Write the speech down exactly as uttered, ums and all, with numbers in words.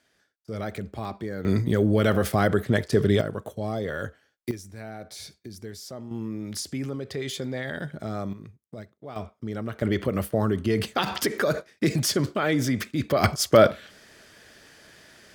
so that I can pop in, you know, whatever fiber connectivity I require. Is that, is there some speed limitation there? Um, like, well, I mean, I'm not going to be putting a four hundred gig optical into my Z P box, but